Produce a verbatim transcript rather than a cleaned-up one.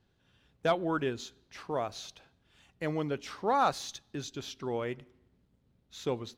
That word is trust. And when the trust is destroyed, so is